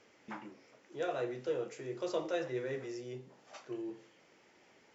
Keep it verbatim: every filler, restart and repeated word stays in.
ya like return your tray cause sometimes they very busy to